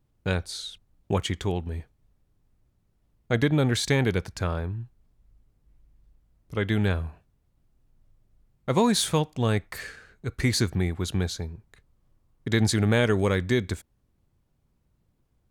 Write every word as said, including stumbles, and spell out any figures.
That's what she told me. I didn't understand it at the time, but I do now. I've always felt like a piece of me was missing. It didn't seem to matter what I did to